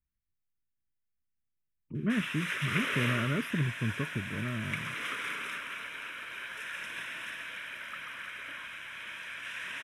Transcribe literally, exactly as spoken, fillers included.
ماشي، ماشي، أنا أنا أصلًا مش بانتقد، أنا